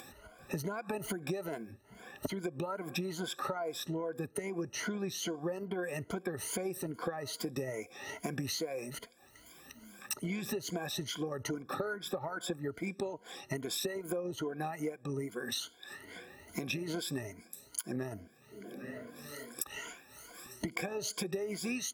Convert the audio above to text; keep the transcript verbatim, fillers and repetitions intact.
has not been forgiven through the blood of Jesus Christ, Lord, that they would truly surrender and put their faith in Christ today and be saved. Use this message, Lord, to encourage the hearts of your people and to save those who are not yet believers. In Jesus' name, amen. Amen. Because today's Easter,